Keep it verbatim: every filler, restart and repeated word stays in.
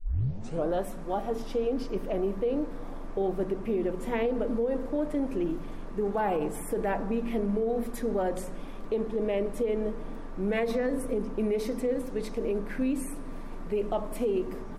Tell us what has changed, if anything, over the period of time, but more importantly, the whys, so that we can move towards implementing measures and initiatives which can increase the uptake